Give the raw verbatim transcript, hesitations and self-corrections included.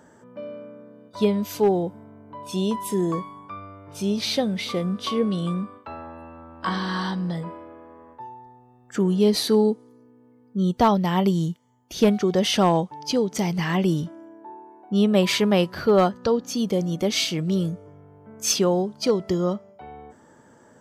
因父及子及圣神之名，阿们。主耶稣，你到哪里，天主的手就在哪里，你每时每刻都记得你的使命，求就得。